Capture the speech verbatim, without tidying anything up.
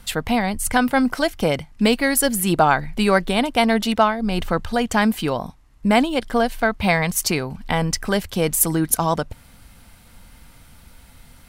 for parents come from Cliff Kid, makers of Z-Bar, the organic energy bar made for playtime fuel. Many at Cliff are parents too, and Cliff Kid salutes all the